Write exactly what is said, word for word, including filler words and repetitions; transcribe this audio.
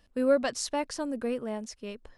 We were but specks on the great landscape,